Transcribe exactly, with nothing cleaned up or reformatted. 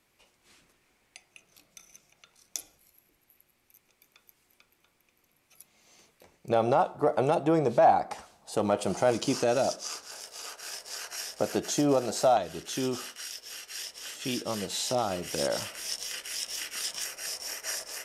Now I'm not I'm not doing the back so much. I'm trying to keep that up. But the two on the side, the two feet on the side there.